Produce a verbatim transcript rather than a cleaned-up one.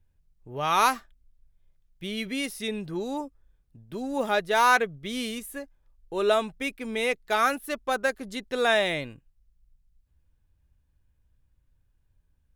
वाह! पी. वी. सिन्धु दू हजार बीस ओलम्पिकमे कांस्य पदक जितलनि।